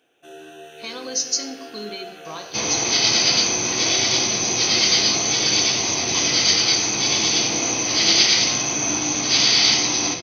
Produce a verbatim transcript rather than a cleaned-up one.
Panelists included broadcaster